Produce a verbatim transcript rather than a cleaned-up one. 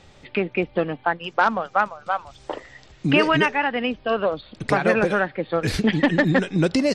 Es que, es que esto no está ni... Vamos, vamos, vamos. Qué buena no, cara tenéis todos, claro, para hacer las horas que son. No, no, tiene,